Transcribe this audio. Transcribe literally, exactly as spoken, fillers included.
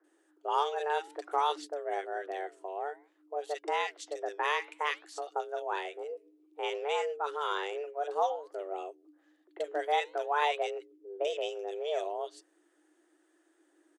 long enough to cross the river, therefore, was attached to the back axle of the wagon, and men behind would hold the rope to prevent the wagon beating the mules.